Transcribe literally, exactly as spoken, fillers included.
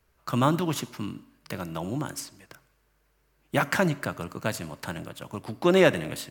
그만두고 싶은 때가 너무 많습니다. 약하니까 그걸 끝까지 못하는 거죠. 그걸 굳건해야 되는 것입니다.